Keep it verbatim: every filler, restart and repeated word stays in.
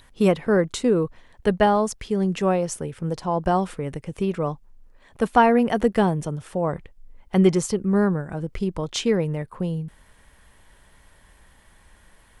He had heard, too, the bells pealing joyously from the tall belfry of the cathedral, the firing of the guns on the fort, and the distant murmur of the people cheering their queen.